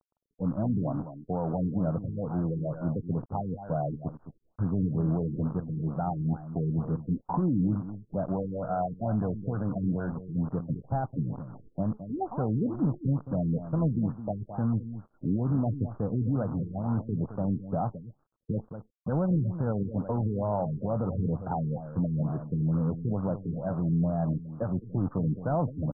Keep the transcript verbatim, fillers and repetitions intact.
an emblem, or when, you know, the port of that ubiquitous pirate flag, presumably would have been different designs for the different crews that were uh, under, serving under these different captains. And also, wouldn't you think then that some of these factions wouldn't necessarily be like known for the same stuff? Like, there wasn't necessarily an overall brotherhood of pirates commanders. I mean, it was sort of like every man, every crew for themselves kind